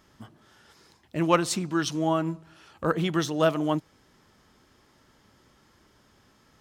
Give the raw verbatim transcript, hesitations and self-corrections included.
And what does Hebrews one or Hebrews eleven one